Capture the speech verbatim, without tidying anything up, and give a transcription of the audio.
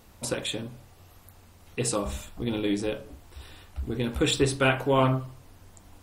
section, it's off. We're going to lose it. We're going to push this back one,